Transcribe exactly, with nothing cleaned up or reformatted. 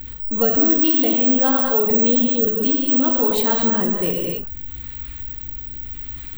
वधू ही लेहंगा, ओढणी, कुर्ती किंवा पोशाख घालते.